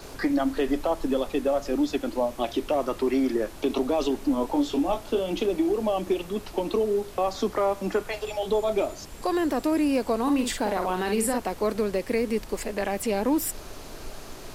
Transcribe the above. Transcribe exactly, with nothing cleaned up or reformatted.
Când ne-am creditat de la Federația Rusă pentru a achita datoriile pentru gazul consumat, în cele din urmă am pierdut controlul asupra întreprinderii Moldova Gaz. Comentatorii economici care au analizat acordul de credit cu Federația Rusă